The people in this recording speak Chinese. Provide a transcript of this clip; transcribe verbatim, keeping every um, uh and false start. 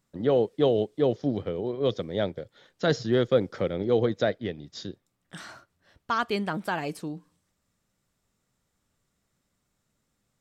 又又又复合又又怎么样的，在十月份可能又会再演一次，八点档再来一出。